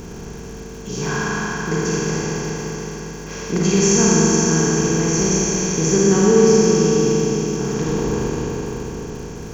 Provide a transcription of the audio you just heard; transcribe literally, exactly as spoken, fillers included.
Я где-то, где я сам не знаю, переносясь из одного измерения в другое.